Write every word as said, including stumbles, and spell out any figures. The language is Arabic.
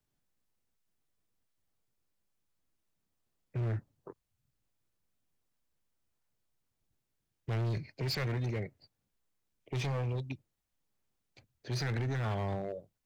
مم. يعني تريسي مجريدي جامد. تريسي مجريدي تريسي مجريدي انا